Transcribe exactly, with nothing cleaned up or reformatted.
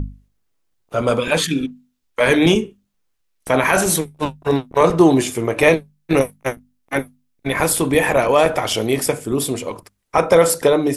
فما بقاش ال- فاهمني؟ فانا حاسس إن رونالدو مش في مكانه، يعني حاسه بيحرق وقت عشان يكسب فلوس مش اكتر. حتى نفس الكلام